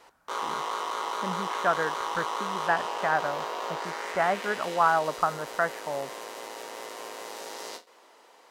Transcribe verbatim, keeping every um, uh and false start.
And he shuddered to perceive that shadow as he staggered a while upon the threshold.